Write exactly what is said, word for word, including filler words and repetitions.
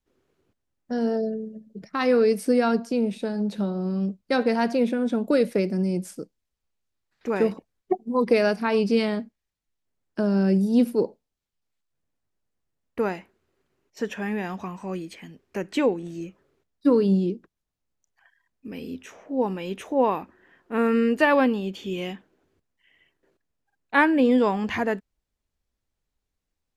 呃，他有一次要晋升成，要给他晋升成贵妃的那一次，就对，然后给了他一件呃衣服。对，是纯元皇后以前的旧衣。旧衣。没错，没错。嗯，再问你一题，安陵容她的